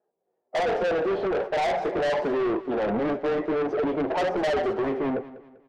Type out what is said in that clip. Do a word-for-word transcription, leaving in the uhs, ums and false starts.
All right, so in addition to facts, it can also do, you know, news briefings, and you can customize the briefing